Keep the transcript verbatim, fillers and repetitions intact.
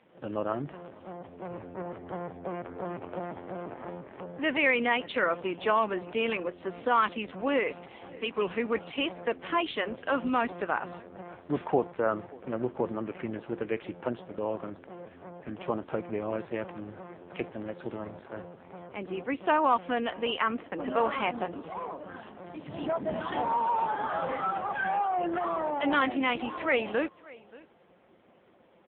The Laurent. The very nature of their job is dealing with society's worst, people who would test the patience of most of us. We've caught, um, you know, we've caught a number of offenders where they've actually punched the dog and, and trying to poke their eyes out and kick them, that sort of thing. So. And every so often, the unthinkable happens. In nineteen eighty-three, Luke